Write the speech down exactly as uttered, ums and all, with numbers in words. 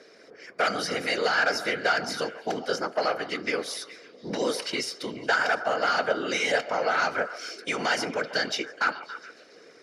para nos revelar as verdades ocultas na palavra de Deus. Busque estudar a palavra, ler a palavra e, o mais importante,